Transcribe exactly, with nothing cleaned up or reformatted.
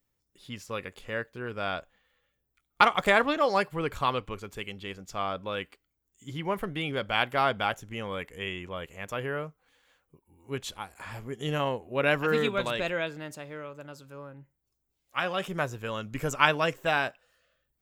he's like a character that I don't. Okay, I really don't like where the comic books have taken Jason Todd. Like, he went from being a bad guy back to being like a like anti-hero, which I, you know, whatever. I think he works like, better as an anti-hero than as a villain. I like him as a villain because I like that